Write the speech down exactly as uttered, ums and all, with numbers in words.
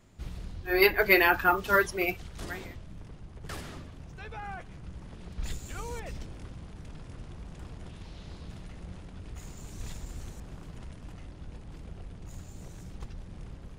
I mean, okay, now come towards me. Right here. Stay back! Do it!